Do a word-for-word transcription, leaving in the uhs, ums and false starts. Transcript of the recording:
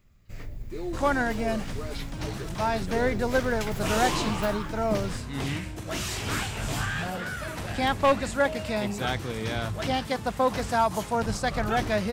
Corner again. Vi is very deliberate with the directions that he throws. Mm-hmm. uh, can't focus Rekka Ken. Exactly, yeah. Can't get the focus out before the second Rekka hits.